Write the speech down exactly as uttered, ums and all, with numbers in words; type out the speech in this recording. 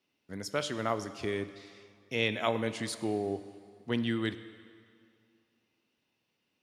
And especially when I was a kid in elementary school, when you would